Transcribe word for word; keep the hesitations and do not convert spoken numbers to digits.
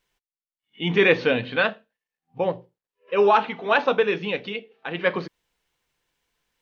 Interessante, né? Bom, eu acho que com essa belezinha aqui, a gente vai conseguir